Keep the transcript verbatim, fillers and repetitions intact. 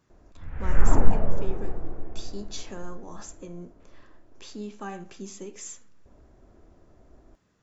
My second favorite teacher was in P five and P six.